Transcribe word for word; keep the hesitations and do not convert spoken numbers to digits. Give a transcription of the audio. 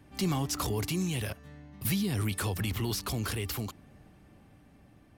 die mal zu koordinieren. Wie Recovery Plus konkret funktioniert.